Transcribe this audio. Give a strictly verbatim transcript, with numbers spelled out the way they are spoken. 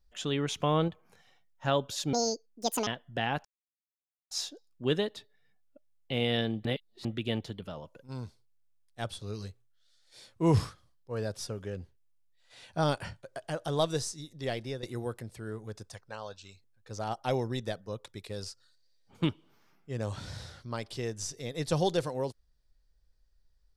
actually respond helps me get some at-bats with it and begin to develop it. Mm, absolutely. Ooh, boy, that's so good. Uh, I, I love this, the idea that you're working through with the technology, because I, I will read that book because, you know, my kids, and it's a whole different world